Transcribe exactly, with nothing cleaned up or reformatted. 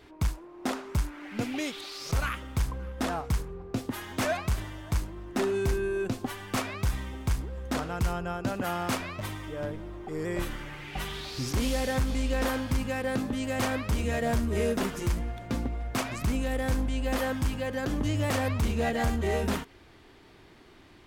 The mix. Yeah. Yeah. Na na na na na. Yeah. Yeah. It's bigger than, bigger than, bigger than, bigger than, bigger than everything. It's bigger than, bigger than, bigger than, bigger than, bigger than everything.